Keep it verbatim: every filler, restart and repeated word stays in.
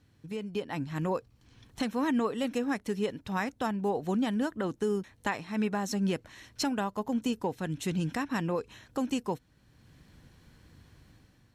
Viên Điện ảnh Hà Nội. Thành phố Hà Nội lên kế hoạch thực hiện thoái toàn bộ vốn nhà nước đầu tư tại hai mươi ba doanh nghiệp, trong đó có Công ty Cổ phần Truyền hình Cáp Hà Nội, Công ty Cổ